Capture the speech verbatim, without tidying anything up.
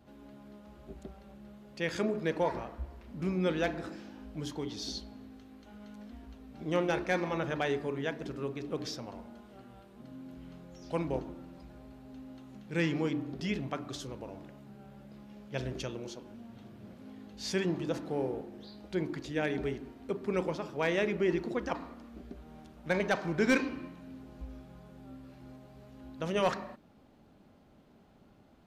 te xamut ne kooka dund na lu yàgg mosu koo gis ñoom ñaar kenn mën na fee bàyyi ko lu yàgg te doo gis doo gis sa morom kon boobu rëy mooy diir mbagg sunu borom rek yàlla nañ ci Yàlla musal sëriñ bi daf ko tënk ci yaari bayit ëpp na ko sax waaye yaari bayit yi ku ko jàpp da nga jàpp lu dëgër dafa ñoo wax